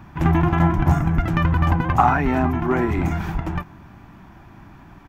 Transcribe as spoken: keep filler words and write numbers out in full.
I am brave.